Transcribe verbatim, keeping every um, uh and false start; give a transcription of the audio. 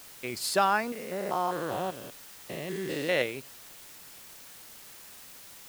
a sign, and a